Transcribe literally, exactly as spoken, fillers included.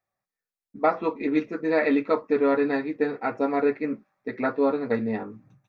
Batzuk ibiltzen dira helikopteroarena egiten atzamarrekin teklatuaren gainean.